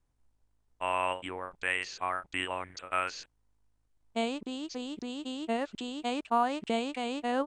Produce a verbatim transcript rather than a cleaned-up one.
All your base are belong to us. A, B, C, D, E, F, G, H, I, J, K, L,